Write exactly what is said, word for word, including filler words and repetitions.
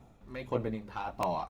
ไม่ควรเป็นนินทาต่อ